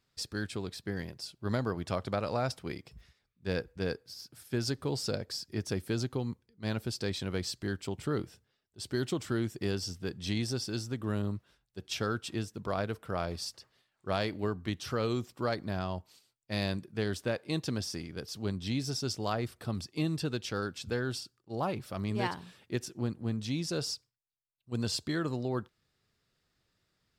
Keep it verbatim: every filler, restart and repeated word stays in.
spiritual experience. Remember, we talked about it last week, that that physical sex, it's a physical manifestation of a spiritual truth. The spiritual truth is that Jesus is the groom, the church is the bride of Christ, right? We're betrothed right now, and there's that intimacy. That's when Jesus's life comes into the church, there's life. I mean, yeah. it's, it's when when Jesus, when the Spirit of the Lord